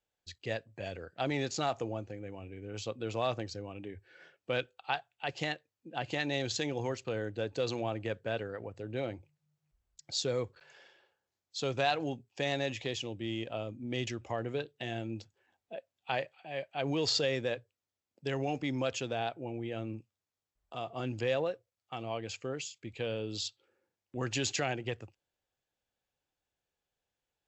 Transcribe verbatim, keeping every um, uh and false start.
get better. I mean, it's not the one thing they want to do. There's there's a lot of things they want to do, but I, I can't I can't name a single horse player that doesn't want to get better at what they're doing. So so that will fan education will be a major part of it, and I I, I will say that there won't be much of that when we un, uh, unveil it on August first, because we're just trying to get the